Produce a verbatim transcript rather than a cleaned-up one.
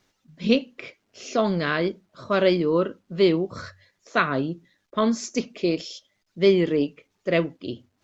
mhic, llongau, chwaraewr, fuwch, thai, pon sticyll, feurig, drewgi